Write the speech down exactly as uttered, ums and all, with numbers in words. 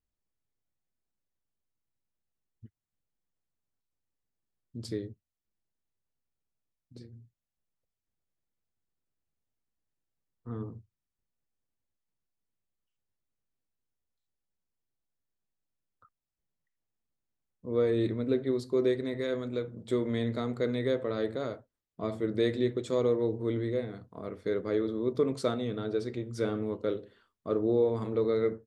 जी जी। हाँ। वही मतलब कि उसको देखने गए, मतलब जो मेन काम करने गए पढ़ाई का, और फिर देख लिए कुछ और और वो भूल भी गए। और फिर भाई उस- वो तो नुकसान ही है ना, जैसे कि एग्जाम हुआ कल, और वो हम लोग अगर